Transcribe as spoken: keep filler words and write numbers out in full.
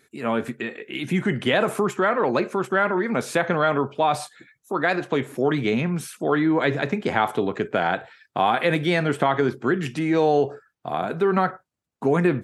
you know, if if you could get a first rounder, a late first rounder, or even a second rounder plus for a guy that's played forty games for you, I, I think you have to look at that. Uh, and again, there's talk of this bridge deal. Uh, they're not going to